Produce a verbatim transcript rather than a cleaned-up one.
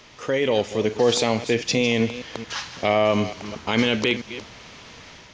cradle for the Core Sound fifteen. Um, I'm in a big